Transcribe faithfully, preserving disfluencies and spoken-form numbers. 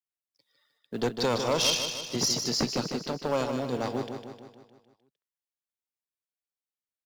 Le docteur Rush décide de s'écarter temporairement de la route